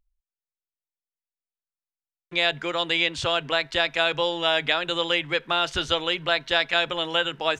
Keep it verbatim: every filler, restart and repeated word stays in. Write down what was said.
Out good on the inside, Blackjack Opal uh, going to the lead. Ripmasters the lead, Blackjack Opal, and led it by